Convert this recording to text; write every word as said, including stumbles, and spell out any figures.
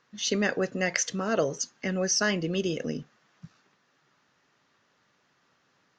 She met with Next Models and was signed immediately.